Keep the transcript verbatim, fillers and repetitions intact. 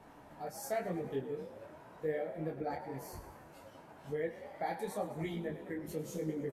I sat on the table there in the blackness, with patches of green and crimson swimming